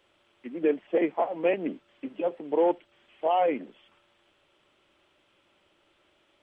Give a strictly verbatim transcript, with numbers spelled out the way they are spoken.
He didn't say how many. He just brought files.